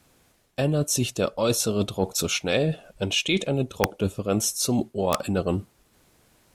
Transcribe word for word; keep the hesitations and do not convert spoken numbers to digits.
Ändert sich der äußere Druck zu schnell, entsteht eine Druckdifferenz zum Ohrinneren.